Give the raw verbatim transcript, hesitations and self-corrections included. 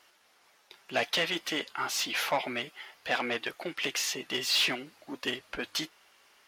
La cavité ainsi formée permet de complexer des ions ou des petites